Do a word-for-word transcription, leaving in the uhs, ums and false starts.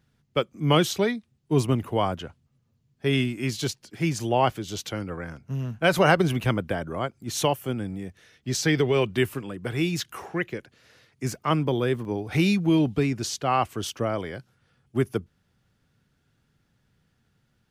but mostly Usman Khawaja. He he's just his life has just turned around. Mm. That's what happens when you become a dad, right? You soften and you you see the world differently. But his cricket is unbelievable. He will be the star for Australia with the